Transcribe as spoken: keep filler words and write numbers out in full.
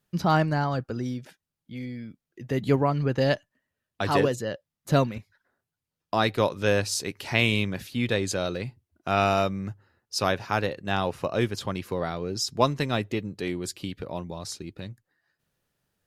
time now, I believe you did your run with it. I How did. is it? Tell me. I got this. It came a few days early. Um, so I've had it now for over twenty-four hours. One thing I didn't do was keep it on while sleeping.